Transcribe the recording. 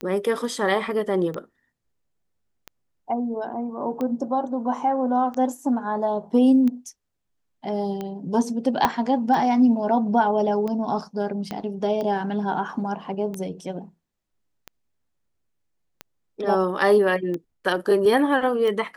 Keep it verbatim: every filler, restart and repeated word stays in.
وبعد كده اخش على اي حاجة تانية بقى. ايوه ايوه، وكنت برضو بحاول اقعد ارسم على بينت. آه بس بتبقى حاجات بقى يعني مربع والونه اخضر، مش عارف دايرة اعملها احمر، حاجات زي كده. لا. اه ايوه ايوه. طب كان يا نهار ابيض، ده